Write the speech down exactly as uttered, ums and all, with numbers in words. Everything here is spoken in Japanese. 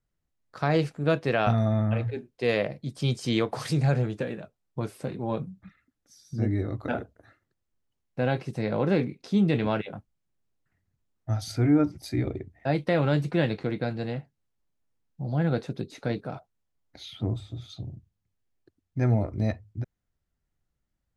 回復がてら、あれあ食って、一日横になるみたいな。もうさ、もう、ー、すげえわかだ、る。だらけて、俺ら近所にもあるやん。あ、それは強いよね。大体同じくらいの距離感でね。お前のがちょっと近いか。そうそうそう。でもね、